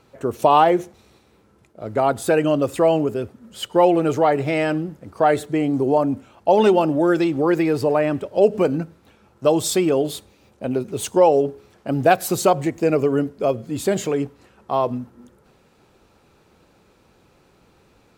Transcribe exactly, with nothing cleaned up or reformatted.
Chapter five, uh, God sitting on the throne with a scroll in his right hand, and Christ being the one, only one worthy, worthy as the Lamb to open those seals and the, the scroll. And that's the subject then of the of essentially um,